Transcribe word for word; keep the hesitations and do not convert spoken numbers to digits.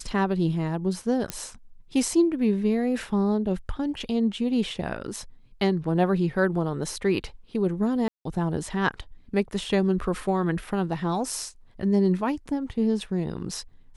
habit he had was this. He seemed to be very fond of Punch and Judy shows, and whenever he heard one on the street, he would run out without his hat, make the showman perform in front of the house, and then invite them to his rooms.